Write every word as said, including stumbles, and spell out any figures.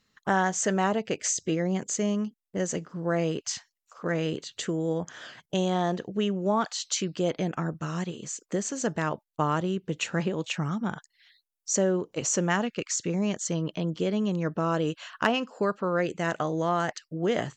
Uh, somatic experiencing is a great, great tool. And we want to get in our bodies. This is about body betrayal trauma. So somatic experiencing and getting in your body, I incorporate that a lot with